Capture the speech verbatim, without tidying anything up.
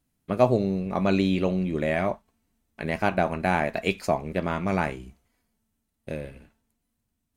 มันก็คงเอามารีลงอยู่แล้วอันนี้คาดเดากันได้แต่ เอ็กซ์ สอง จะมาเมื่อไหร่เออ